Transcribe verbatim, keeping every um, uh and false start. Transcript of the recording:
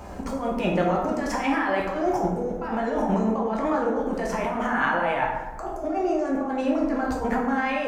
กูมันเก่งจังวะกูจะใช้หาอะไรก็เรื่องของกูป่ะมันเรื่องของมึงป่ะวะต้องมารู้ว่ากูจะใช้ทำหาอะไรอ่ะก็กูไม่มีเงินตอนนี้มึงจะมาทวงทำไม